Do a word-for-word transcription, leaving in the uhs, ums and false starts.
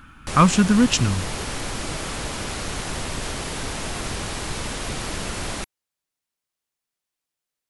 How should the rich know?